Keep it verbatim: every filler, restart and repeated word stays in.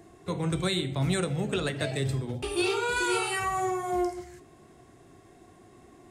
இப்போ கொண்டு போய் பம்மியோட மூக்குல லைட்டா தேய்ச்சி விடுவோம்.